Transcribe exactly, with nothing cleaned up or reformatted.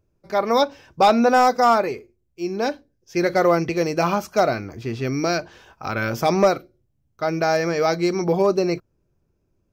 කරනවා බන්ධනාකාරයේ ඉන්න සිරකරුවන් ටික නිදහස් කරන්න. විශේෂයෙන්ම අර සම්මර් කණ්ඩායම ඒ වගේම බොහෝ දෙනෙක්